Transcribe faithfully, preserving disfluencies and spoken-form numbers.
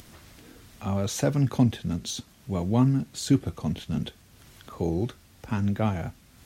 Our seven continents were one supercontinent called Pangaea.